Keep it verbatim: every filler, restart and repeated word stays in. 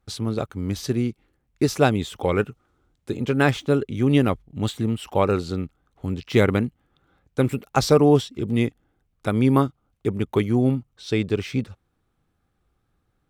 س منٛز اکھ مصری اسلٲمی سکالر تہٕ انٹرنیشنل یونین آف مسلم سکالرزن ہُنٛد چیئرمین، تٔمۍ سُنٛد اثر اوس ابن تیمیہ، ابن قیوم، سید رشید